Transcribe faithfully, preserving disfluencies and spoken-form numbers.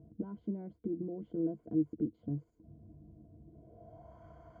Lashiner stood motionless and speechless.